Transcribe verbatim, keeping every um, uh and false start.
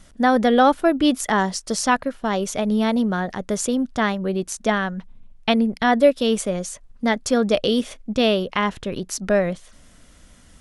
Now the law forbids us to sacrifice any animal at the same time with its dam, and in other cases, not till the eighth day after its birth.